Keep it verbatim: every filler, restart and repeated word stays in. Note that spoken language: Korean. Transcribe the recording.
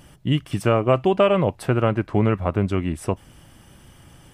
이 기자가 또 다른 업체들한테 돈을 받은 적이 있었